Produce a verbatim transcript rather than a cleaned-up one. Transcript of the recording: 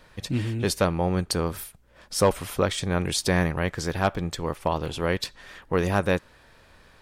Mm-hmm. Just that moment of self-reflection and understanding, right? Because it happened to our fathers, right? Where they had that